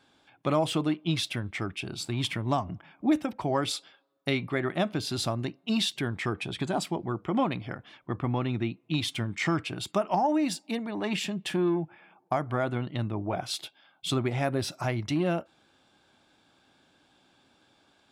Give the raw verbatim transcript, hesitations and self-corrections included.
but also the Eastern churches, the Eastern Lung, with, of course, a greater emphasis on the Eastern churches, because that's what we're promoting here. We're promoting the Eastern churches, but always in relation to our brethren in the West, so that we have this idea